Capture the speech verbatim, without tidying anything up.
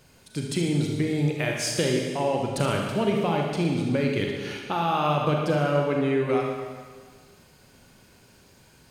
The teams being at state all the time. twenty-five teams make it, uh, but uh, when you... Uh